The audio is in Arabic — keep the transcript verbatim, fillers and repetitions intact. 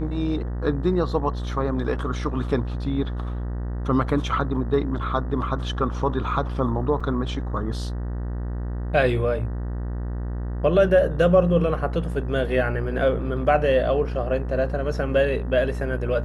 يعني الدنيا ظبطت شويه من الاخر، الشغل كان كتير، فما كانش حد متضايق من حد، ما حدش كان فاضي لحد، فالموضوع كان ماشي كويس. ايوه ايوه. والله ده ده برضو اللي انا حطيته في دماغي، يعني من أو- من بعد اول شهرين ثلاثه، انا مثلا بقالي بقالي سنه دلوقتي